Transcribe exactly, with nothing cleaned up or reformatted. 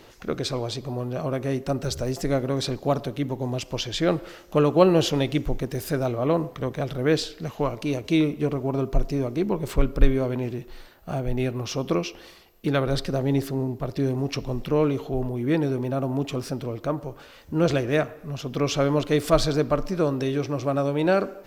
Creo que es algo así como, ahora que hay tanta estadística, creo que es el cuarto equipo con más posesión, con lo cual no es un equipo que te ceda el balón, creo que al revés, le juega aquí, aquí, yo recuerdo el partido aquí porque fue el previo a venir, a venir nosotros, y la verdad es que también hizo un partido de mucho control y jugó muy bien y dominaron mucho el centro del campo. No es la idea, nosotros sabemos que hay fases de partido donde ellos nos van a dominar